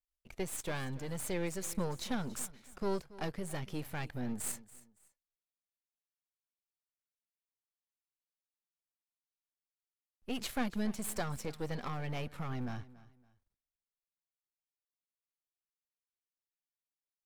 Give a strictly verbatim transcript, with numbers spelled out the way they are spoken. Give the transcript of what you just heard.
this strand in a series of small chunks called Okazaki fragments. Each fragment is started with an R N A primer.